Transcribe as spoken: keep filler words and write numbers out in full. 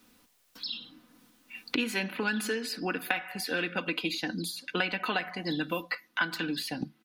These influences would affect his early publications, later collected in the book "Andalusam".